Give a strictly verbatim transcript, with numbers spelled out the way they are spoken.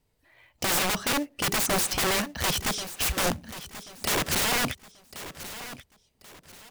Diese Woche geht es ums Thema richtig spüren. Der Ukraine